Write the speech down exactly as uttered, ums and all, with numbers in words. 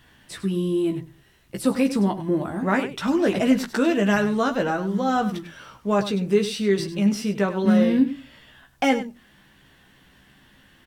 between it's okay to want more. Right, totally. And it's good, and I love it. I loved watching this year's N C double A. Mm-hmm. And